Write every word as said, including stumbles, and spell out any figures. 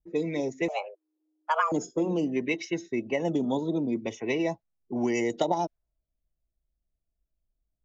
فيلم سيفن. طبعا الفيلم اللي بيكشف الجانب المظلم من البشريه، وطبعا